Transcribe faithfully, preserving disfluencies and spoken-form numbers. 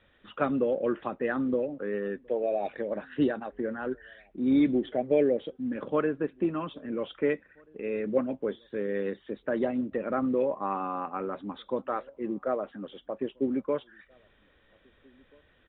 buscando, olfateando eh, toda la geografía nacional y buscando los mejores destinos en los que eh, bueno, pues eh, se está ya integrando a, a las mascotas educadas en los espacios públicos